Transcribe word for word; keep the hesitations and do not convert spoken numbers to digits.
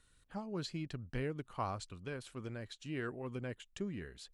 How was he to bear the cost of this for the next year or the next two years?